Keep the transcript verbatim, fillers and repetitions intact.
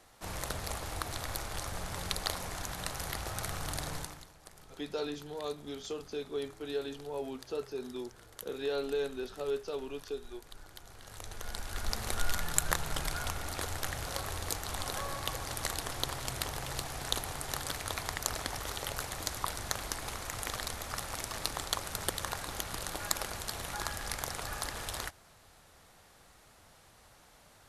Kapitalismoak birsortzeko inperialismoa bultzatzen du, herrialdeen desjabetza burutzen du.